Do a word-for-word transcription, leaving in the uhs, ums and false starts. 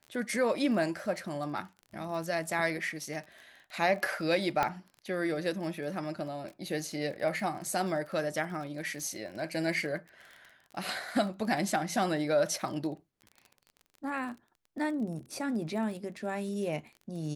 就只有一门课程了嘛，然后再加一个实习还可以吧。就是有些同学他们可能一学期要上三门课再加上一个实习，那真的是啊不敢想象的一个强度。那那你像你这样一个专业，你